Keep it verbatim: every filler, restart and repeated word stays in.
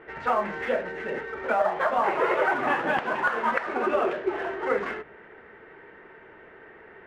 John Jefferson, founding father. Look, first.